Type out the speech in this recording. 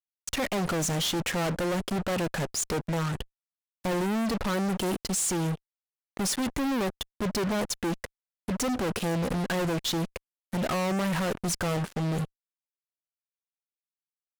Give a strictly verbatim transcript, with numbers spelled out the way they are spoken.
Her ankles as she trod the lucky buttercups did not. I leaned upon the gate to see. The sweet thing looked, but did not speak. A dimple came in either cheek, and all my heart was gone from me.